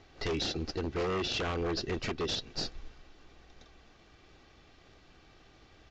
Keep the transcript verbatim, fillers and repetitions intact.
in various genres and traditions.